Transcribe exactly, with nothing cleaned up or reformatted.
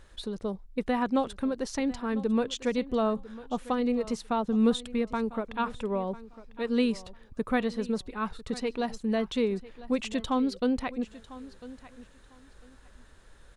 a little. If there had not come at the same time the much-dreaded blow of finding that his father must be a bankrupt after all, at least the creditors must be asked to take less than their due, which to Tom's untechnical